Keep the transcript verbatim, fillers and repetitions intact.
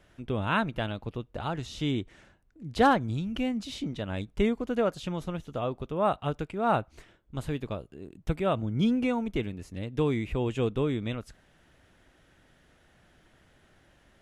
本当はみたいなことってあるし、じゃあ人間自身じゃないっていうことで、私もその人と会うことは、会うときは、まあそういうとか、時はもう人間を見てるんですね。どういう表情、どういう目のつ